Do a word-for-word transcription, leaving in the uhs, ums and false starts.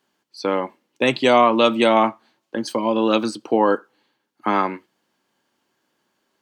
So thank y'all. I love y'all. Thanks for all the love and support. Um,